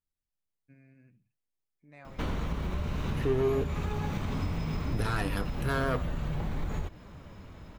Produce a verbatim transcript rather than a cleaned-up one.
อืมแนวยังไงคือได้ครับถ้า